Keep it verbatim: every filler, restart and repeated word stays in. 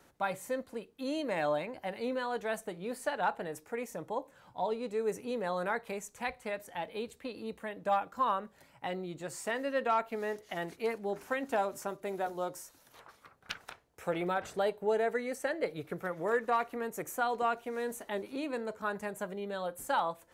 by simply emailing an email address that you set up, and it's pretty simple. All you do is email, in our case, techtips at h p e print dot com, and you just send it a document, and it will print out something that looks pretty much like whatever you send it. You can print Word documents, Excel documents, and even the contents of an email itself